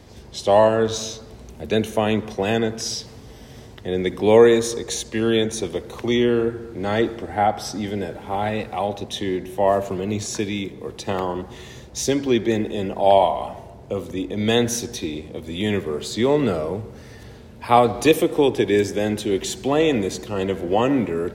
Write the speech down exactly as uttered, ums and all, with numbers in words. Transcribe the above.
stars, identifying planets, and in the glorious experience of a clear night, perhaps even at high altitude, far from any city or town, simply been in awe of the immensity of the universe, you'll know how difficult it is then to explain this kind of wonder